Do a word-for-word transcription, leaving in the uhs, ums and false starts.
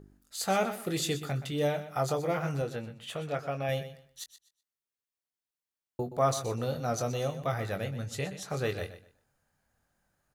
Serve receive खान्थिया आजावग्रा हान्जाजों थिसनजाखानाय पास हरनो नाजानायाव बाहायजानाय मोनसे साजायलाय।